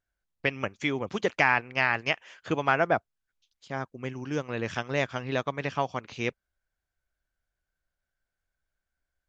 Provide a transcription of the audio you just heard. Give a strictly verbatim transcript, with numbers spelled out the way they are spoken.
เป็นเหมือนฟิลเหมือนผู้จัดการงานเนี้ยคือประมาณว่าแบบชากูไม่รู้เรื่องเลยเลยครั้งแรกครั้งที่แล้วก็ไม่ได้เข้าคอนเคป